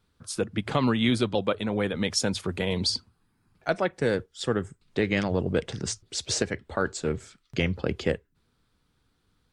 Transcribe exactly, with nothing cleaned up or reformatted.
that become reusable, but in a way that makes sense for games. I'd like to sort of dig in a little bit to the specific parts of Gameplay Kit.